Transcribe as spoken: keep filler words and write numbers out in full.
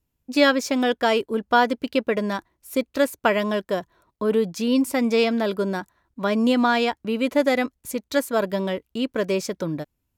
വാണിജ്യാവശ്യങ്ങൾക്കായി ഉൽപ്പാദിപ്പിക്കപ്പെടുന്ന citrus പഴങ്ങൾക്ക് ഒരു gene സഞ്ചയം നൽകുന്ന വന്യമായ വിവിധതരം സിട്രസ് വർഗ്ഗങ്ങൾ ഈ പ്രദേശത്തുണ്ട്.